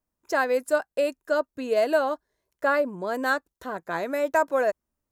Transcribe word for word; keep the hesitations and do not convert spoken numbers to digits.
च्यावेचो एक कप पियेलो काय मनाक थाकाय मेळटा पळय.